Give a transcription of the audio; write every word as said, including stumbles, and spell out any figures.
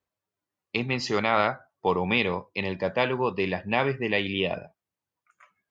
Es mencionada por Homero en el Catálogo de las naves de la Ilíada.